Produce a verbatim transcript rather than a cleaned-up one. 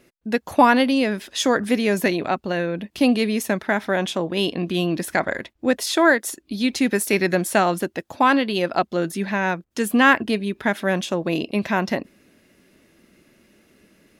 the quantity of short videos that you upload can give you some preferential weight in being discovered. With shorts, YouTube has stated themselves that the quantity of uploads you have does not give you preferential weight in content.